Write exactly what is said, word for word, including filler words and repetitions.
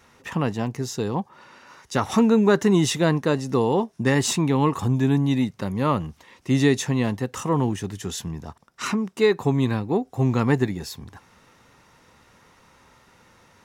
편하지 않겠어요? 자, 황금 같은 이 시간까지도 내 신경을 건드는 일이 있다면 디제이 천이한테 털어놓으셔도 좋습니다. 함께 고민하고 공감해 드리겠습니다.